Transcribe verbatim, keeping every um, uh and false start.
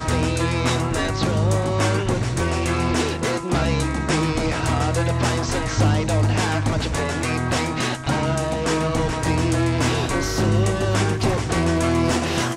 That's wrong with me. It might be harder to find since I don't have much of anything. I'll be a sympathy.